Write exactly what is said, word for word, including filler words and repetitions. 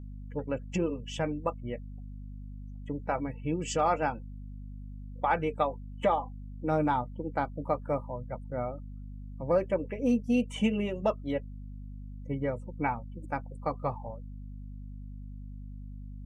thuộc là trường sanh bất diệt. Chúng ta mới hiểu rõ rằng quả địa cầu chọn nơi nào chúng ta cũng có cơ hội gặp gỡ. Với trong cái ý chí thiêng liêng bất diệt thì giờ phút nào chúng ta cũng có cơ hội.